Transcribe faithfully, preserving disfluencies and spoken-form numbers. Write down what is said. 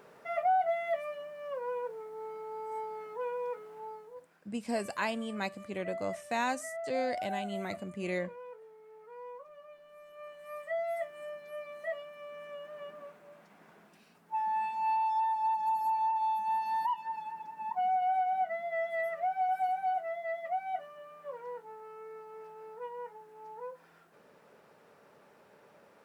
because I need my computer to go faster and I need my computer